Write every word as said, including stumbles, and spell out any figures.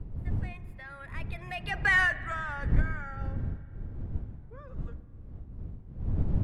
The Flintstone, I can make a bad rock girl.